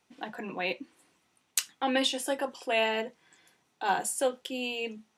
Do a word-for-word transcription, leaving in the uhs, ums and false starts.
I couldn't wait. Um, it's just like a plaid, uh, silky